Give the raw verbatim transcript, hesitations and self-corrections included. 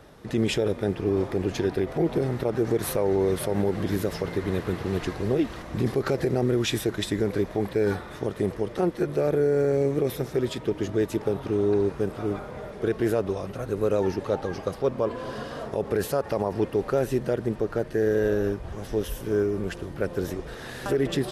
Timișoara pentru, pentru cele trei puncte, într-adevăr s-au, s-au mobilizat foarte bine pentru meciul cu noi. Din păcate n-am reușit să câștigăm trei puncte foarte importante, dar vreau să felicit totuși băieții pentru, pentru repriza a doua. Într-adevăr au jucat, au jucat fotbal, au presat, am avut ocazii, dar din păcate a fost, nu știu, prea târziu. Felicit